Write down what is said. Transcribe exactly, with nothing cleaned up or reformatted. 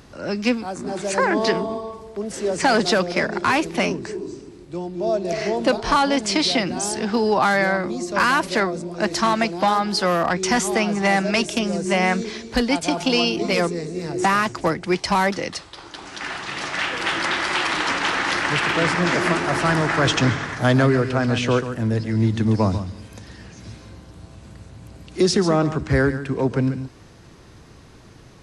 uh, give trying to tell a joke here. I think the politicians who are after atomic bombs or are testing them, making them, politically, they are backward, retarded. Mister President, a, fi a final question. I know your time is short and that you need to move on. Is Iran prepared to open